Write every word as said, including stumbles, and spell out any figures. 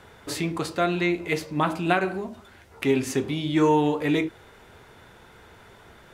cinco Stanley es más largo que el cepillo eléctrico.